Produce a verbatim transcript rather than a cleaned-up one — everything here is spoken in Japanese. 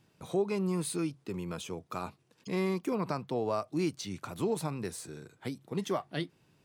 方言ニュースいってみましょうか。えー、今日の担当は植地和夫さんです。はい、こんにちは。はい、